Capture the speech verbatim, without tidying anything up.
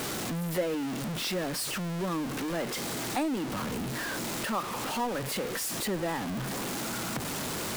They just won't let anybody talk politics to them.